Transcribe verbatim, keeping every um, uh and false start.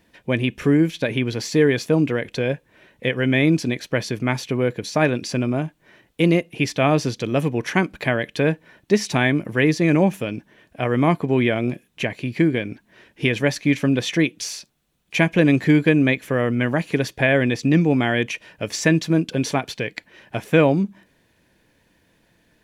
When he proved that he was a serious film director, it remains an expressive masterwork of silent cinema. In it, he stars as the lovable tramp character, this time raising an orphan, a remarkable young Jackie Coogan. He is rescued from the streets. Chaplin and Coogan make for a miraculous pair in this nimble marriage of sentiment and slapstick, a film